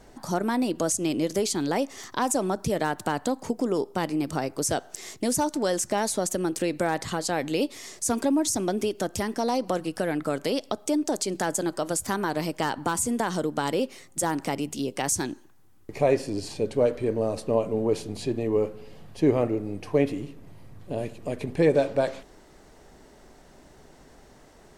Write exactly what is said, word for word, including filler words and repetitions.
घरमा नै बस्ने निर्देशनलाई आज मध्यरातबाट खुकुलो पारिने भएको छ। न्यू साउथ वेल्सका स्वास्थ्य मन्त्री ब्राड हजार्डले संक्रमण सम्बन्धी तथ्याङ्कलाई वर्गीकरण गर्दै अत्यन्त चिन्ताजनक अवस्थामा रहेका बासिन्दाहरूबारे जानकारी दिएका छन्। The cases uh, to eight p m last night in Western Sydney were two hundred twenty. Uh, I compare that back